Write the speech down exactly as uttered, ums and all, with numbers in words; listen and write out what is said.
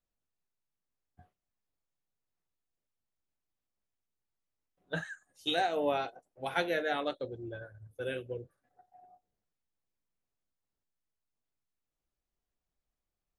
لا، هو هو حاجه ليها علاقه بالفراخ برضه.